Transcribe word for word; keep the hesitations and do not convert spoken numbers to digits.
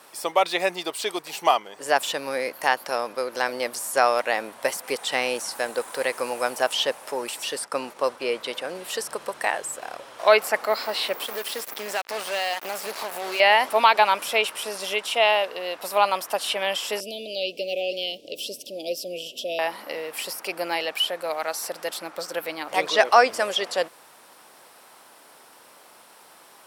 I są bardziej chętni do przygód niż mamy. Zawsze mój tato był dla mnie wzorem, bezpieczeństwem, do którego mogłam zawsze pójść, wszystko mu powiedzieć. On mi wszystko pokazał. Ojca kocha się przede wszystkim za to, że nas wychowuje, pomaga nam przejść przez życie, pozwala nam stać się mężczyzną, no i generalnie wszystkim ojcom życzę wszystkiego najlepszego oraz serdeczne pozdrowienia. Także ojcom życzę